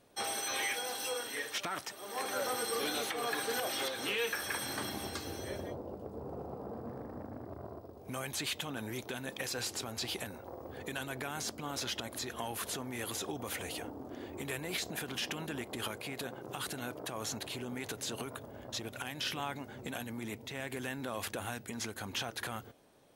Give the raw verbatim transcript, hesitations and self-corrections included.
Start! neunzig Tonnen wiegt eine S S zwanzig N. In einer Gasblase steigt sie auf zur Meeresoberfläche. In der nächsten Viertelstunde legt die Rakete achttausendfünfhundert Kilometer zurück. Sie wird einschlagen in einem Militärgelände auf der Halbinsel Kamtschatka